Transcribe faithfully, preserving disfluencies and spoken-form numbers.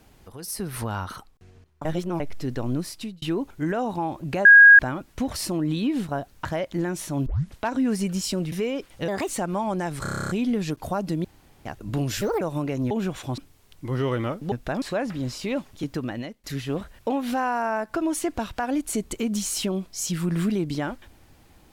Recevoir en direct dans nos studios Laurent Galopin pour son livre Après l'incendie, paru aux éditions du V euh, récemment en avril, je crois, deux mille quatre. Bonjour Laurent Gagnon. Bonjour François. Bonjour Emma. Françoise, bien sûr, qui est aux manettes toujours. On va commencer par parler de cette édition, si vous le voulez bien.